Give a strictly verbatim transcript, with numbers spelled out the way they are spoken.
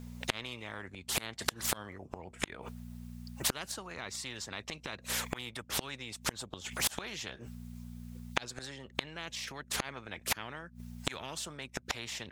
any narrative you can to confirm your worldview. And so that's the way I see this, and I think that when you deploy these principles of persuasion as a physician in that short time of an encounter, you also make the patient